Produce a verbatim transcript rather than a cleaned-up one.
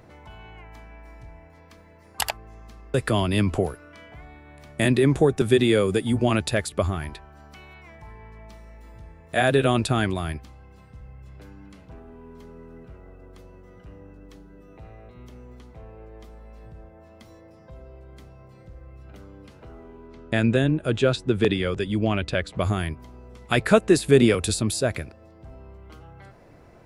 Click on Import and import the video that you want a text behind. Add it on timeline. And then adjust the video that you want a text behind. I cut this video to some seconds.